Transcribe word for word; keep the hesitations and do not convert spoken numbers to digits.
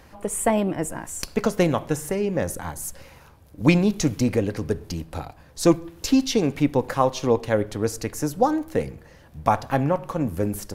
The same as us. Because they're not the same as us. We need to dig a little bit deeper. So teaching people cultural characteristics is one thing, but I'm not convinced